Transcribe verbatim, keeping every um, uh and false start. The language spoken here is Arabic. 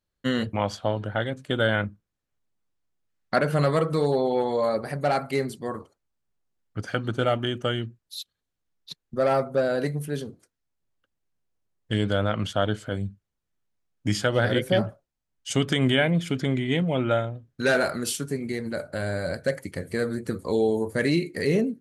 امم. مع اصحابي، حاجات كده يعني. عارف انا برضو بحب العب جيمز برضو. بتحب تلعب ايه طيب؟ بلعب ليج اوف ليجند. ايه ده؟ لا مش عارفها دي. دي مش شبه ايه كده؟ عارفها. شوتينج يعني، شوتينج جيم ولا؟ لا لا، مش شوتنج جيم، لا آه تكتيكال كده، بتبقوا فريقين